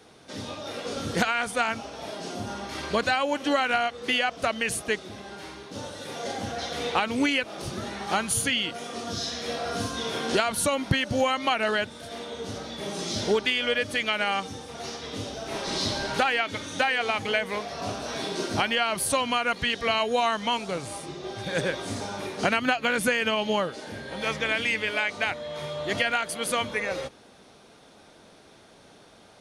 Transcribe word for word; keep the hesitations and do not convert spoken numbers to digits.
You understand? But I would rather be optimistic and wait and see. You have some people who are moderate, who deal with the thing on a dialogue, dialogue level, and you have some other people who are warmongers. And I'm not going to say no more. I'm just going to leave it like that. You can ask me something else.